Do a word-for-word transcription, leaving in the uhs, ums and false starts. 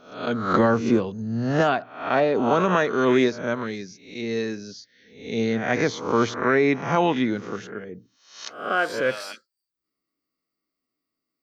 a Garfield nut. I one of my earliest memories is in, I guess, first grade. How old are you in first grade? Five, six.